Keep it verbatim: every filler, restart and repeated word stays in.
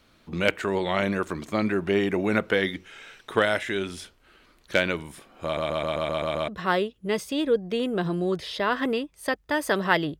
Metro liner from Thunder Bay to Winnipeg crashes, kind of. Uh... भाई नसीरुद्दीन महमूद शाह ने सत्ता संभाली।